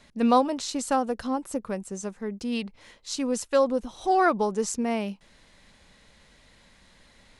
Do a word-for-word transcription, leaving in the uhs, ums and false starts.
The moment she saw the consequences of her deed, she was filled with horrible dismay.